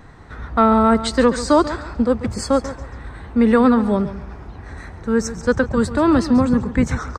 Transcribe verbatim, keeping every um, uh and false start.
четырёхсот до пятисот миллионов вон. То есть за такую стоимость можно купить